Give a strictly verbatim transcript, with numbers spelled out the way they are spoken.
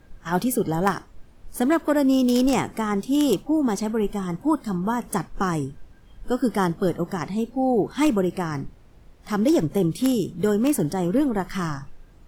เอาที่สุดแล้วล่ะสำหรับกรณีนี้เนี่ยการที่ผู้มาใช้บริการพูดคำว่าจัดไปก็คือการเปิดโอกาสให้ผู้ให้บริการทำได้อย่างเต็มที่โดยไม่สนใจเรื่องราคา